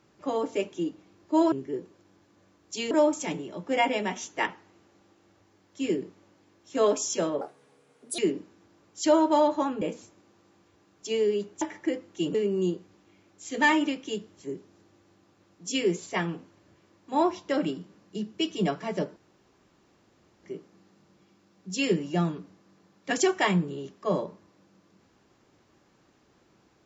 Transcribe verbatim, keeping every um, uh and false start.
功績、功具、受賞者に贈られました。きゅう、表彰。じゅう、消防本です。じゅういち、クッキングに、スマイルキッズ。じゅうさん、もう一人、一匹の家族。じゅうよん、図書館に行こう。